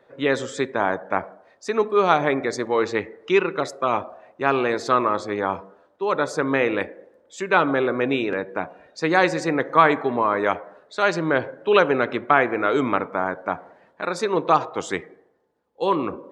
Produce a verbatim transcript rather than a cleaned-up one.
Jeesus sitä, että sinun pyhä henkesi voisi kirkastaa jälleen sanasi ja tuoda sen meille sydämellemme niin, että se jäisi sinne kaikumaan ja saisimme tulevinakin päivinä ymmärtää, että Herra, sinun tahtosi on